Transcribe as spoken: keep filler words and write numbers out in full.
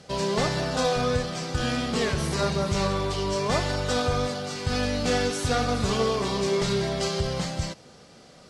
Ой, ты не со мной, ты не со мной.